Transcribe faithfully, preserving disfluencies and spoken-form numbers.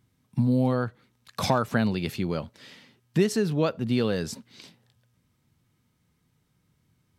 more car friendly, if you will. This is what the deal is.